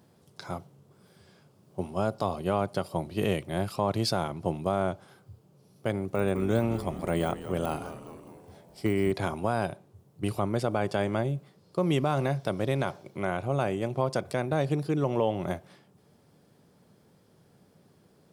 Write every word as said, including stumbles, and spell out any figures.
ครับผมว่าต่อยอดจากของพี่เอกนะข้อที่สามผมว่าเป็นประเด็นเรื่องของระยะเวลาคือถามว่ามีความไม่สบายใจไหมก็มีบ้างนะแต่ไม่ได้หนักหนาเท่าไหร่ยังพอจัดการได้ขึ้นขึ้นลงลงอ่ะ